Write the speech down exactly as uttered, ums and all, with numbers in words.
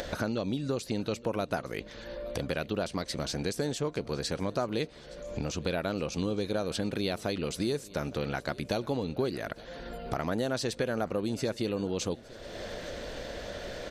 bajando a mil doscientos por la tarde. Temperaturas máximas en descenso, que puede ser notable, no superarán los nueve grados en Riaza y los diez, tanto en la capital como en Cuéllar. Para mañana se espera en la provincia cielo nuboso